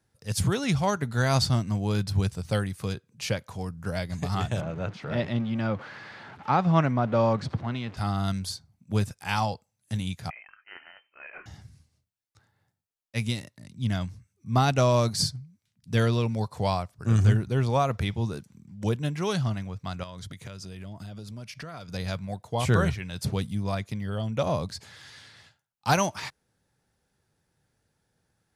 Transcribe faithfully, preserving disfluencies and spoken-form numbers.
It's really hard to grouse hunt in the woods with a thirty-foot check cord dragging behind yeah, them. Yeah, that's right. And, and, you know, I've hunted my dogs plenty of times without an e-collar. Again, you know, my dogs, they're a little more cooperative. Mm-hmm. There, there's a lot of people that wouldn't enjoy hunting with my dogs because they don't have as much drive. They have more cooperation. Sure. It's what you like in your own dogs. I don't